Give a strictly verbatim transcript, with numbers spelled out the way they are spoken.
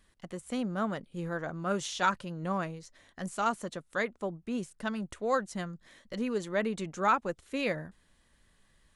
At the same moment he heard a most shocking noise, and saw such a frightful beast coming towards him that he was ready to drop with fear.